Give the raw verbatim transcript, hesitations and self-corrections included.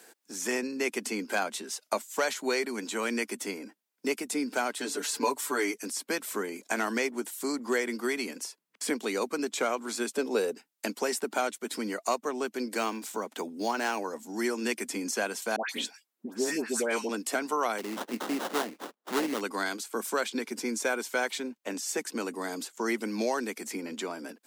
Zyn nicotine pouches, a fresh way to enjoy nicotine. Nicotine pouches are smoke-free and spit-free and are made with food-grade ingredients. Simply open the child-resistant lid and place the pouch between your upper lip and gum for up to one hour of real nicotine satisfaction. Zyn is available in ten varieties each strength. Three milligrams for fresh nicotine satisfaction and six milligrams for even more nicotine enjoyment.